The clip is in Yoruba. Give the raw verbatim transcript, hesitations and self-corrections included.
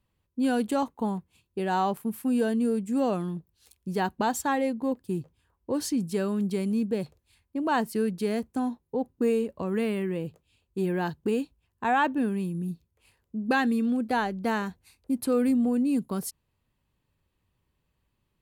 Ní ọjọ́ kan, ìràwọ̀ funfun yọ ní ojú ọ̀run. Ìjàpá sáré gòkè, ó sì jẹ oúnjẹ níbẹ̀. Nígbà tí ó jẹ ẹ́ tán, ó pe ọ̀rẹ́ rẹ̀ èèrà pé, "Arábìnrin mi, gbá mi mú dáadáa, nítorí mo ní nǹkan tí